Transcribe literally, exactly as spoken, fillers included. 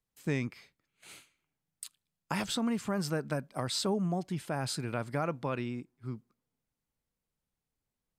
think I have so many friends that that are so multifaceted. I've got a buddy who